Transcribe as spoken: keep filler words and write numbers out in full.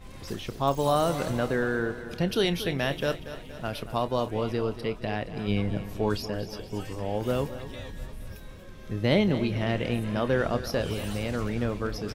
So Shapovalov, another potentially interesting matchup. Uh, Shapovalov was able to take that in four sets overall, though. Then we had another upset with Mannarino versus